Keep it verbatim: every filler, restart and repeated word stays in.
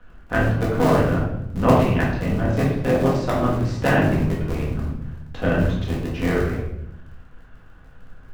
and the coroner, nodding at him as if there was some understanding between them, turned to the jury.